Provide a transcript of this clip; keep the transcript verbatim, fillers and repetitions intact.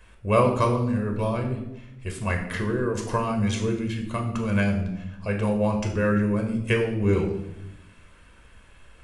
"Well, Cullen," he replied, "if my career of crime is ready to come to an end, I don't want to bear you any ill will."